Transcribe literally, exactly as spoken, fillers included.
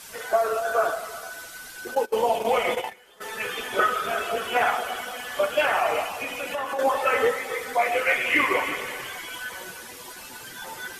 It was a long way since he turned that to now. But now, he's the number one player right there in Europe.